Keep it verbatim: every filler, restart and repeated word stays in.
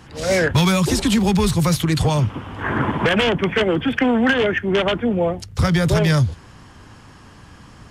Ouais. Bon, ben alors, qu'est-ce que tu proposes qu'on fasse tous les trois? Ben non, on peut faire tout ce que vous voulez, hein. Je suis ouvert à tout, moi. Très bien, très ouais. bien.